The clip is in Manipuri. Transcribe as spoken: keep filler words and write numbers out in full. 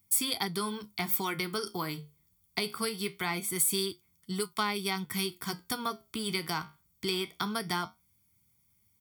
ꯁꯤ ꯑꯗꯨꯝ ꯑꯦꯐꯣꯔꯗꯦꯕꯜ ꯑꯣꯏ꯫ ꯑꯩꯈꯣꯏꯒꯤ ꯄ꯭ꯔꯥꯏꯁ ꯑꯁꯤ ꯂꯨꯄꯥ ꯌꯥꯡꯈꯩ ꯈꯛꯇꯃꯛ ꯄꯤꯔꯒ ꯄ꯭ꯂꯦꯠ ꯑꯃꯗ